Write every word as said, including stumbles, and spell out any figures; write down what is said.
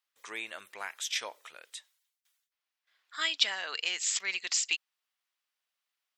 Green and Black's chocolate. Hi, Joe. It's really good to speak.